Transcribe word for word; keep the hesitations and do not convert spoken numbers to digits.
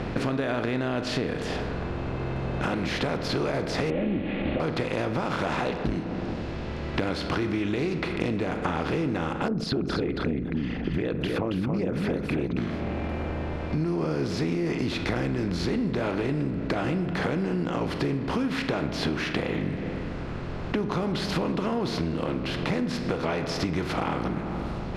von der Arena erzählt. Anstatt zu erzählen, sollte er Wache halten. Das Privileg, in der Arena anzutreten, wird von mir vergeben. Nur sehe ich keinen Sinn darin, dein Können auf den Prüfstand zu stellen. Du kommst von draußen und kennst bereits die Gefahren.